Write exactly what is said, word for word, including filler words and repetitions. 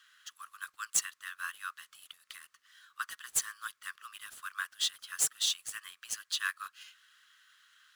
és orgona koncerttel várja a betérőket. A Debrecen Nagy Templomi Református Egyházközség Zenei Bizottsága